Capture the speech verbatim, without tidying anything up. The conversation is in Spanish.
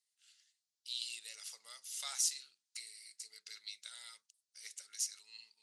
y de la forma fácil que, que me permita establecer un,